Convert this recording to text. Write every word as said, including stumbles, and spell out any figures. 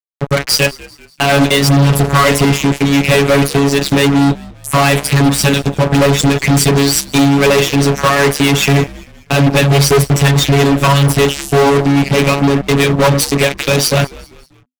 Brexit. Um, it's not a priority issue for U K voters. It's maybe five to ten percent of the population that considers E U relations a priority issue. Um, but this is potentially an advantage for the U K government if it wants to get closer